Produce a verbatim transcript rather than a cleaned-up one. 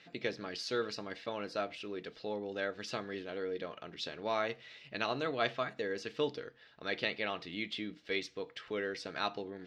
because my service on my phone is absolutely deplorable there for some reason. I really don't understand why. And on their Wi-Fi there is a filter. Um, I can't get onto YouTube, Facebook, Twitter, some Apple room